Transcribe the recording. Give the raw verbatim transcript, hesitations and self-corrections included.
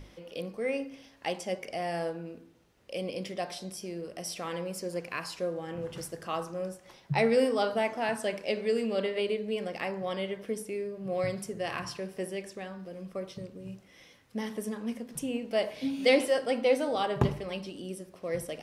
Inquiry, I took um, an introduction to astronomy, so it was like Astro One, which was the cosmos. I really loved that class. Like, it really motivated me, and like I wanted to pursue more into the astrophysics realm, but unfortunately math is not my cup of tea. But there's a, like there's a lot of different like G Es, of course. Like